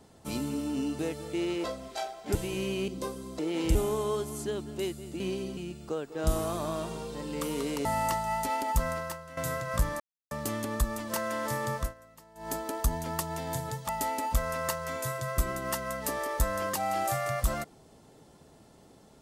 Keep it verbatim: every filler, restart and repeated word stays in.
බින්බටේ රුදී රෝස පෙති කොඩාලේ